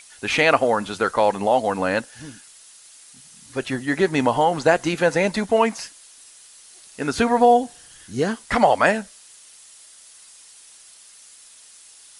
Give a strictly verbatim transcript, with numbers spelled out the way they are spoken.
the Shanahorns, as they're called in Longhorn land. But you're you're giving me Mahomes, that defense, and two points in the Super Bowl? Yeah. Come on, man.